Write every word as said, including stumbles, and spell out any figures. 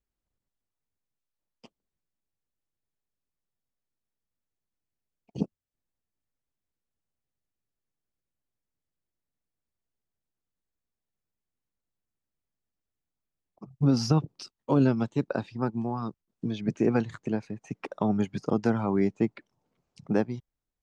بالظبط، ولما تبقى في مجموعة مش بتقبل اختلافاتك أو مش بتقدر هويتك، ده